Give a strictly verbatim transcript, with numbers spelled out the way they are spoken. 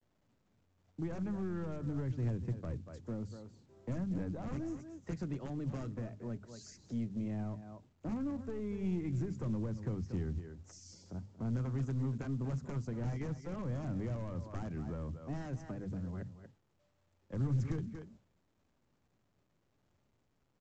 We, I've never, uh, never actually had a tick bite. It's gross. Yeah, ticks, ticks are the only bug that, like, skeeved me out. I don't know if they exist on the West Coast here. It's uh, another reason to move them to the West Coast, I guess. I guess so, yeah. We got a lot of spiders, though. Yeah, spiders everywhere. Everyone's good?